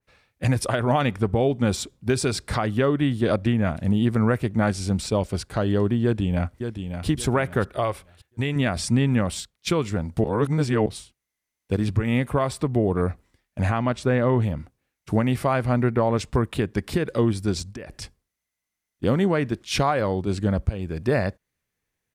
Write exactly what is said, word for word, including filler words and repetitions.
And it's ironic, the boldness. This is Coyote Yadina, and he even recognizes himself as Coyote Yadina. Yadina keeps a record of niñas, niños, children, that he's bringing across the border and how much they owe him. twenty-five hundred dollars per kid. The kid owes this debt. The only way the child is going to pay the debt